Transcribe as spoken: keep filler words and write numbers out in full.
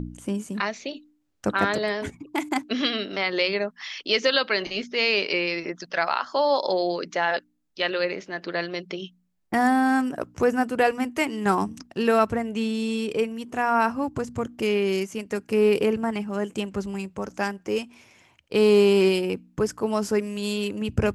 Sí, sí, Ah, sí. toca, toca. Ala, me alegro. ¿Y eso lo aprendiste eh, de tu trabajo o ya, ya lo eres naturalmente? Ah, pues naturalmente no, lo aprendí en mi trabajo, pues porque siento que el manejo del tiempo es muy importante, eh, pues como soy mi, mi propio